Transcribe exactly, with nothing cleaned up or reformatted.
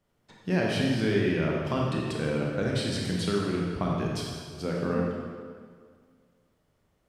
Yeah, she's a uh, pundit. Uh, I think she's a conservative pundit. Is that correct?